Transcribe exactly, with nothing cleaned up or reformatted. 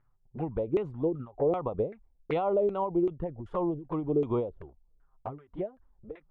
মোৰ baggage load নকৰাৰ বাবে এয়াৰলাইনৰ বিৰুদ্ধে গোচৰ ৰুজু কৰিবলৈ গৈ আছোঁ আৰু এতিয়া বেগ